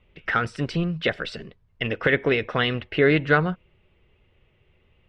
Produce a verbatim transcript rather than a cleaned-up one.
Constantine Jefferson in the critically acclaimed period drama